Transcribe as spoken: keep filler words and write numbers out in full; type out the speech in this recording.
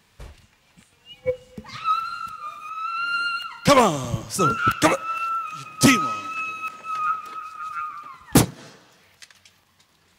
Come on, so come on, you demon.